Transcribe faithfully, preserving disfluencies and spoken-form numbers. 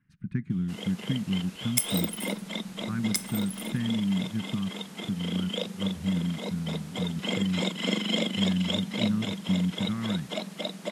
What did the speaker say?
This particular retreat was at Towson. I was uh, standing just off to the left of him uh, by the stage, and he noticed me and he said, "All right,